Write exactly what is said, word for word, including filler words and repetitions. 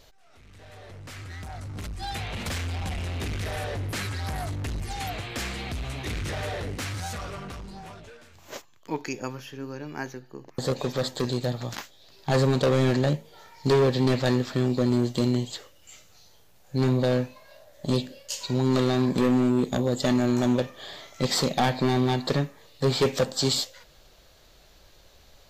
Okay अब सुरु गरौँ आजको आजको प्रस्तुतितर्फ। आज म तपाईहरुलाई दुईवटा नेपाली फिल्मको न्युज दिनेछु। नम्बर एक मंगलम, यो मुभी अब च्यानल नम्बर एक सय आठ मा मात्र दुई सय पच्चीस